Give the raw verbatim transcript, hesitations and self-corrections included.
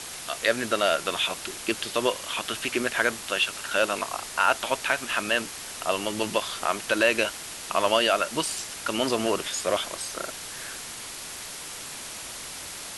يا ابني ده انا ده انا حط جبت طبق حطيت فيه كميه حاجات انت مش هتتخيلها. انا قعدت احط حاجات من الحمام على المطبخ على التلاجة على ميه على بص، كان منظر مقرف الصراحه. بس